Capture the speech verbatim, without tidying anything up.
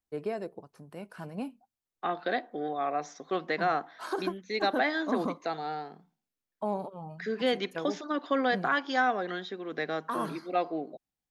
얘기해야 될 것 같은데 가능해? 아, 그래? 오, 알았어. 그럼 어. 내가 민지가 빨간색 옷 어. 있잖아. 어어. 그게 같이 네 입자고? 퍼스널 컬러에 응. 딱이야. 막 이런 식으로 내가 좀 아. 입으라고